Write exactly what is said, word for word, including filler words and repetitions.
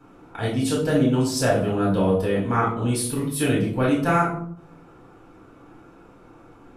Ai diciottenni non serve una dote, ma un'istruzione di qualità